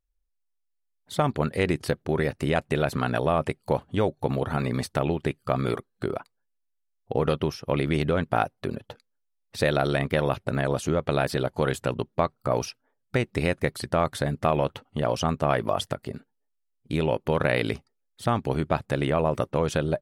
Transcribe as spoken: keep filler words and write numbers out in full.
Sampon editse purjehti jättiläismäinen laatikko joukkomurhanimistä lutikkamyrkkyä. Odotus oli vihdoin päättynyt. Selälleen kellahtaneella syöpäläisillä koristeltu pakkaus peitti hetkeksi taakseen talot ja osan taivaastakin. Ilo poreili. Sampo hypähteli jalalta toiselle